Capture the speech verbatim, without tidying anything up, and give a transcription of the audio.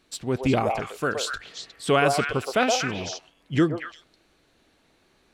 with the author first. So as a professional, you're